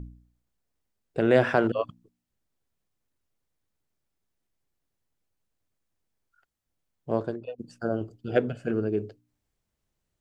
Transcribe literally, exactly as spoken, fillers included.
كان ليها حل اه. هو كان جامد فعلا، كنت بحب الفيلم ده جدا.